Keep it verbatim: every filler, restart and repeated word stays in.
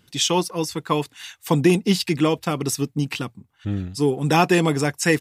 die Shows ausverkauft, von denen ich geglaubt habe, das wird nie klappen. Hm. So, und da hat er immer gesagt, safe,